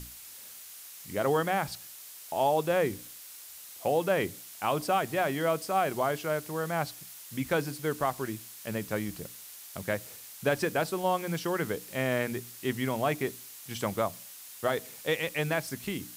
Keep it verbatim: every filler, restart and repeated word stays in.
You got to wear a mask all day, whole day, outside. Yeah, you're outside. Why should I have to wear a mask? Because it's their property and they tell you to. Okay? That's it. That's the long and the short of it. And if you don't like it, just don't go. Right? And, and that's the key.